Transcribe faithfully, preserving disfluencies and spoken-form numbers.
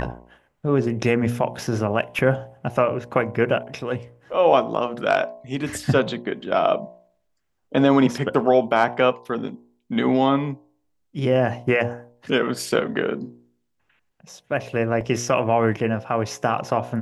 who was it? Jamie Foxx as a lecturer. I thought it was quite good actually. Oh, I loved that. He did such a good job. And then when he picked the role back up for the new one, Yeah, yeah. it was so good. Especially like his sort of origin of how he starts off and